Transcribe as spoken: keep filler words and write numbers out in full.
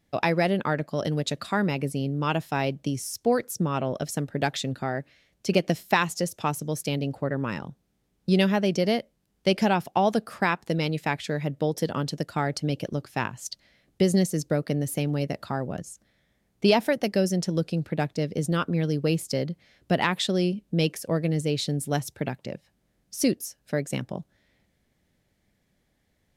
I read an article in which a car magazine modified the sports model of some production car to get the fastest possible standing quarter mile. You know how they did it? They cut off all the crap the manufacturer had bolted onto the car to make it look fast. Business is broken the same way that car was. The effort that goes into looking productive is not merely wasted, but actually makes organizations less productive. Suits, for example.